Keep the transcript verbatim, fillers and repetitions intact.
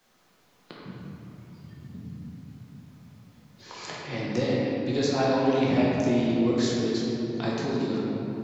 And then, because I already have the workspace I told you,